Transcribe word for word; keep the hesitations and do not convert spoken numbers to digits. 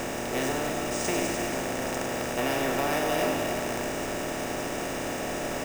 is a C. And on your violin,